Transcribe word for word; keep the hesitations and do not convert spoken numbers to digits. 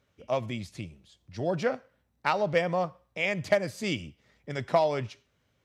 of these teams, Georgia, Alabama, and Tennessee, in the college